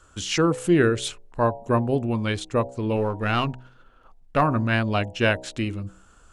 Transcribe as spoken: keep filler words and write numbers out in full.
"Sure fierce," Park grumbled when they struck the lower ground. "Darn a man like Jack Stephen."